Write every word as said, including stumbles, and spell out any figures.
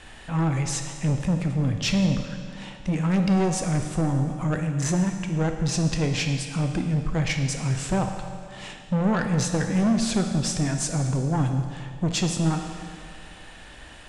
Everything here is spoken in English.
eyes and think of my chamber, the ideas I form are exact representations of the impressions I felt, nor is there any circumstance of the one which is not